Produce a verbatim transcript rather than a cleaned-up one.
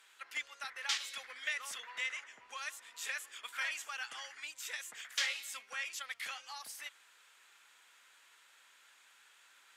The people thought that I was going mental, then it was just a phase while the old me just fades away, trying to cut off sin.